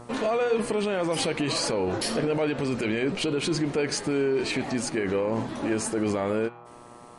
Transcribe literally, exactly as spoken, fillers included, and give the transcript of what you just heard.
Ale wrażenia zawsze jakieś są. Jak najbardziej pozytywnie. Przede wszystkim tekst Świetlickiego jest z tego znany.